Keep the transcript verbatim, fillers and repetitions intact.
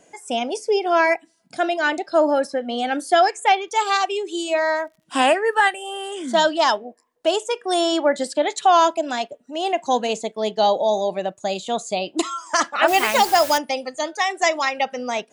Sammy Sweetheart, coming on to co-host with me, and I'm so excited to have you here. Hey, everybody. So, yeah, basically, we're just going to talk, and, like, me and Nicole basically go all over the place. You'll see. I'm okay. going to talk about one thing, but sometimes I wind up in, like,